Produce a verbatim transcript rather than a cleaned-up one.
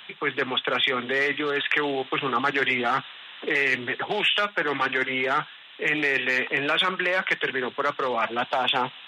y pues demostración de ello es que hubo pues una mayoría eh, justa, pero mayoría en, el, en la Asamblea que terminó por aprobar la tasa